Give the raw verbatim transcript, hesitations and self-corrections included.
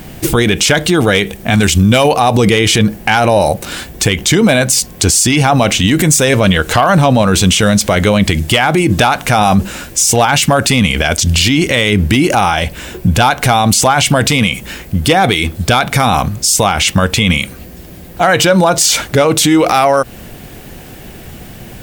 free to check your rate, and there's no obligation at all. Take two minutes to see how much you can save on your car and homeowners insurance by going to Gabi.com slash martini. That's G-A-B-I dot com slash martini. Gabi.com slash martini. All right, Jim, let's go to our